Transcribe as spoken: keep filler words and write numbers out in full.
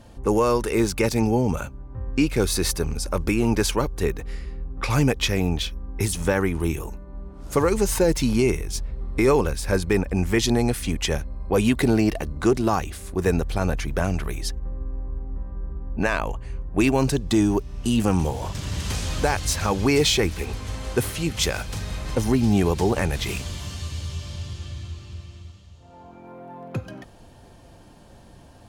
The world is getting warmer. Ecosystems are being disrupted. Climate change is very real. For over thirty years, Aeolus has been envisioning a future where you can lead a good life within the planetary boundaries. Now, we want to do even more. That's how we're shaping the future of renewable energy.